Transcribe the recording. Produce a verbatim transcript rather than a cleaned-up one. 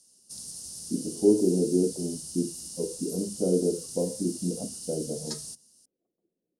Die erfolgende Wirkung geht auf die Anzahl der sportlichen Absteiger aus.